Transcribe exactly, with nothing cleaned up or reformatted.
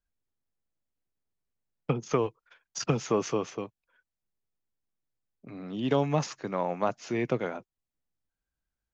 そうそう。そうそうそうそう。うん、イーロン・マスクの末裔とかが